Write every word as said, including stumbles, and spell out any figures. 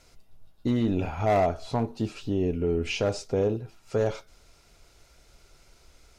Il ha sanctifié le chastel, faire